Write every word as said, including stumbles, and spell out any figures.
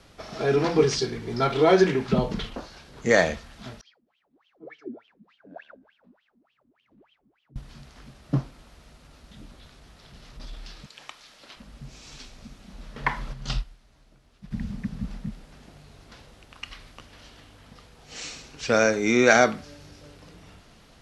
I remember his telling me, Natarajan looked after. Yeah. So you have